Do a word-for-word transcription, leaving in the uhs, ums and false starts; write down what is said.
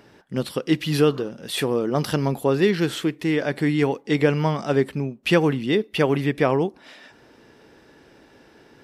notre épisode sur l'entraînement croisé. Je souhaitais accueillir également avec nous Pierre-Olivier, Pierre-Olivier Perlot.